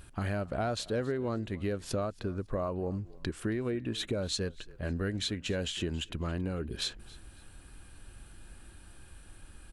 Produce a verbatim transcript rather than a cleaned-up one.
I have asked everyone to give thought to the problem, to freely discuss it, and bring suggestions to my notice.